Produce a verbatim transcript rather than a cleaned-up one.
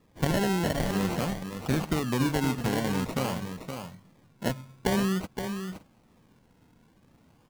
변하는 나라 안에서 그리스도의 몸된 교회 안에서 어떤